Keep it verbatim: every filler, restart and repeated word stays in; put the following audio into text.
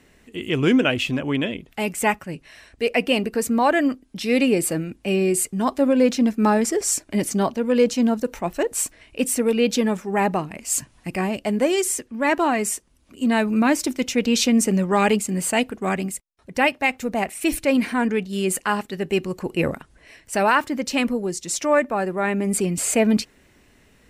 illumination that we need. Exactly. But again, because modern Judaism is not the religion of Moses and it's not the religion of the prophets, it's the religion of rabbis, okay? And these rabbis, you know, most of the traditions and the writings and the sacred writings date back to about fifteen hundred years after the biblical era. So after the temple was destroyed by the Romans in seventy